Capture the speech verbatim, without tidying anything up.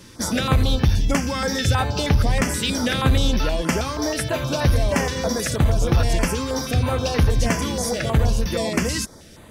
Know me, the world is up in crime tsunami. Yo, yo, Mister President, I'm Mister President. What you doing from a residence? What you doing with a residence?